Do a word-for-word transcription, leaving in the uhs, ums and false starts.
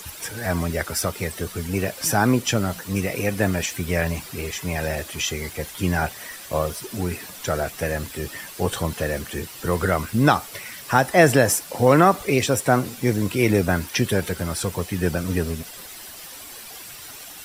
elmondják a szakértők, hogy mire számítsanak, mire érdemes figyelni, és milyen lehetőségeket kínál az új családteremtő, otthonteremtő program. Na, hát ez lesz holnap, és aztán jövünk élőben csütörtökön a szokott időben ugyanúgy.